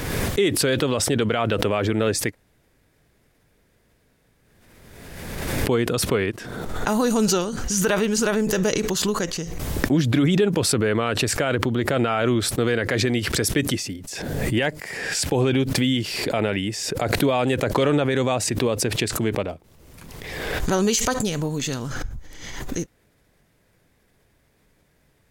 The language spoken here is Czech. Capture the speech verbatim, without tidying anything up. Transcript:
I co je to vlastně dobrá datová žurnalistika. Pojit a spojit. Ahoj Honzo, zdravím, zdravím tebe i posluchače. Už druhý den po sobě má Česká republika nárůst nově nakažených přes pět tisíc. Jak z pohledu tvých analýz aktuálně ta koronavirová situace v Česku vypadá? Velmi špatně, bohužel.